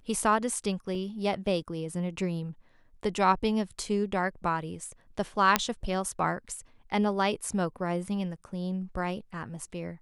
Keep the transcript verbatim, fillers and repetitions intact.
He saw distinctly, yet vaguely as in a dream, the dropping of two dark bodies, the flash of pale sparks, and a light smoke rising in the clean, bright atmosphere.